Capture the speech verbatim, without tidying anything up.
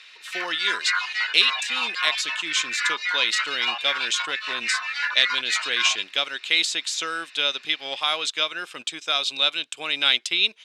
four years. eighteen executions took place during Governor Strickland's administration. Governor Kasich served uh, the people of Ohio as governor from two thousand eleven to twenty nineteen.